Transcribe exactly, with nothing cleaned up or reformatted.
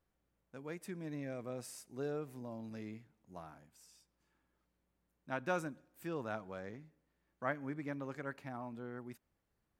that way too many of us live lonely lives. Now, it doesn't feel that way, right? When we begin to look at our calendar, we